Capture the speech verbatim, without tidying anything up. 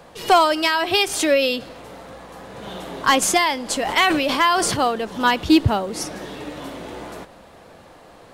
For in our history, I send to every household of my peoples